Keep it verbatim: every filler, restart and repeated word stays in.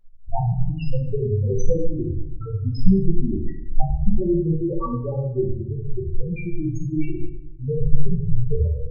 আমরা